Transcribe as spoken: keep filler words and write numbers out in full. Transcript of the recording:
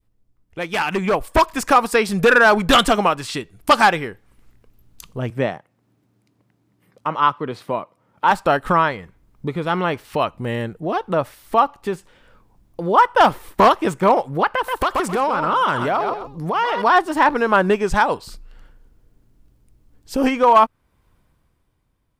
Like, yeah, dude, yo, fuck this conversation. Da da da. We done talking about this shit. Fuck out of here. Like that. I'm awkward as fuck. I start crying because I'm like, fuck, man. What the fuck just... What the fuck is going... What the fuck is going on, yo? Why, why is this happening in my nigga's house? So he go off...